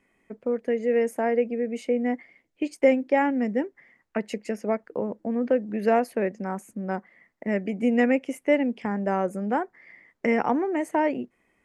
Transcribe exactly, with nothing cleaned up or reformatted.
röportajı vesaire gibi bir şeyine hiç denk gelmedim. Açıkçası bak o- onu da güzel söyledin aslında. Ee, bir dinlemek isterim kendi ağzından. Ee, ama mesela